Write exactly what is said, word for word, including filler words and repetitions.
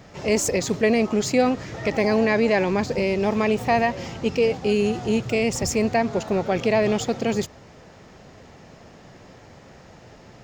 Es eh, su plena inclusión, que tengan una vida lo más eh, normalizada y que, y, y que se sientan pues como cualquiera de nosotros.